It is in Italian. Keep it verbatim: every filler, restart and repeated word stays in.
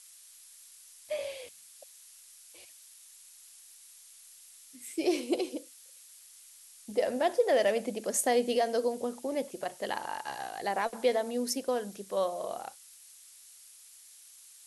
Sì. D immagina veramente tipo stai litigando con qualcuno e ti parte la la rabbia da musical tipo